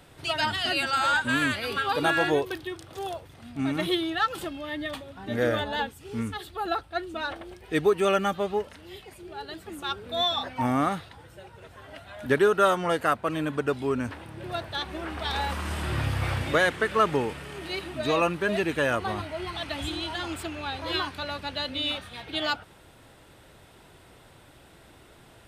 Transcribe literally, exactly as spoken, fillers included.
Hmm. Kenapa Bu? Hmm. Pada hilang semuanya jualan. Hmm. Asbalakan Bang. Ibu jualan apa Bu? Jualan sembako. Hah? Jadi udah mulai kapan ini berdebu nih? Dua tahun Pak. Berefek lah Bu. Jualan pian jadi kayak apa? Ada hilang semuanya. Kalau kada di di lap